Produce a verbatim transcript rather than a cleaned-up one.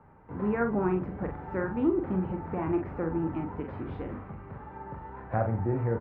We are going to put serving in Hispanic Serving Institution. Having been here